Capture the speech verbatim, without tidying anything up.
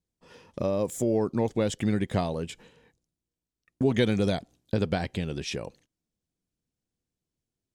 uh, for Northwest Community College. We'll get into that at the back end of the show.